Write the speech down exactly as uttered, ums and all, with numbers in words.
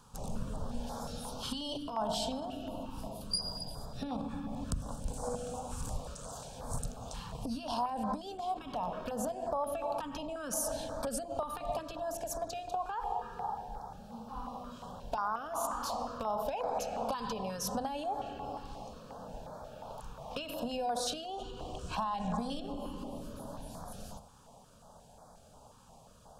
He or she hmm. ये have been है बेटा, present perfect continuous. present perfect continuous किस में change होगा? past perfect continuous बनाइए. If he or she had been